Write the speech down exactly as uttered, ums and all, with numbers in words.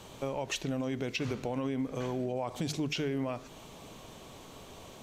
Opština Novi Bečej, da ponovim, u ovakvim slučajevima